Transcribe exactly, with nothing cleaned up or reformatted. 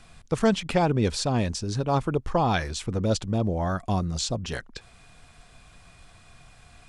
The French Academy of Sciences had offered a prize for the best memoir on the subject.